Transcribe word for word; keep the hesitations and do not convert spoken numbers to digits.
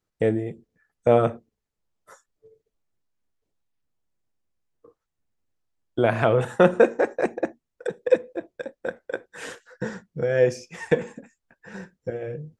يعني. اه. لا حول. ماشي.